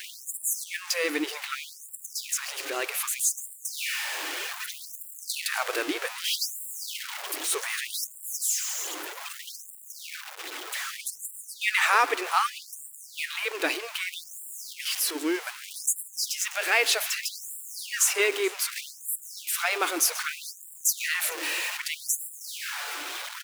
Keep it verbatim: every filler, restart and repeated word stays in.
wenn ich in tatsächlich Berge versetzt aber der Liebe nicht, so wäre ich. Ich habe den Armen, ihr Leben dahin geht, mich zu rühmen, diese Bereitschaft hätte, es hergeben zu können, frei machen zu können, zu helfen, mit den